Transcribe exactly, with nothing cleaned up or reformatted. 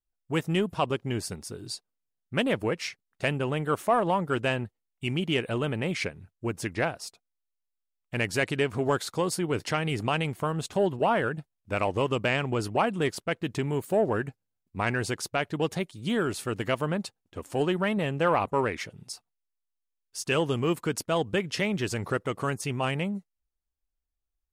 with new public nuisances, many of which tend to linger far longer than immediate elimination would suggest. An executive who works closely with Chinese mining firms told Wired that although the ban was widely expected to move forward, miners expect it will take years for the government to fully rein in their operations. Still, the move could spell big changes in cryptocurrency mining.